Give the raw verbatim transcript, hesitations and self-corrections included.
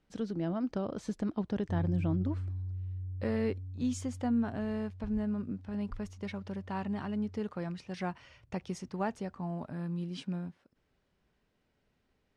zrozumiałam, to system autorytarny rządów? I system w pewnym, pewnej kwestii też autorytarny, ale nie tylko. Ja myślę, że takie sytuacje, jaką mieliśmy w